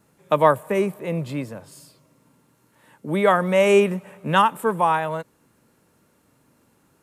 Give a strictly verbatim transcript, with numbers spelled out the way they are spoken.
of our faith in Jesus. We are made not for violence,